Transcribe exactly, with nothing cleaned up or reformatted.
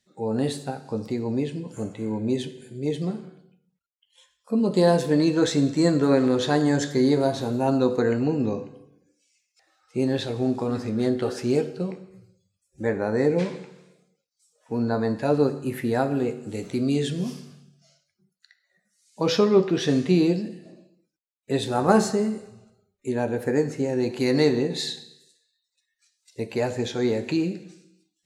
honesta contigo mismo, contigo misma. ¿Cómo te has venido sintiendo en los años que llevas andando por el mundo? ¿Tienes algún conocimiento cierto, verdadero, fundamentado y fiable de ti mismo? ¿O solo tu sentir es la base y la referencia de quién eres, de qué haces hoy aquí,